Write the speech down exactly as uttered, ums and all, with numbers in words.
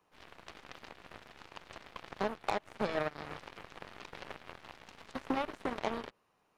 And exhaling. Just noticing any